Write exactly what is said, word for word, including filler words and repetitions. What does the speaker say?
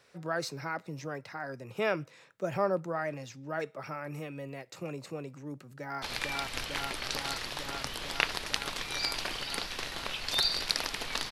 Bryson Hopkins ranked higher than him, but Hunter Bryant is right behind him in that twenty twenty group of guys. guys, guys, guys, guys.